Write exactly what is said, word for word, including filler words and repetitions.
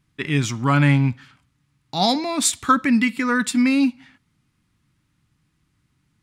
is running almost perpendicular to me.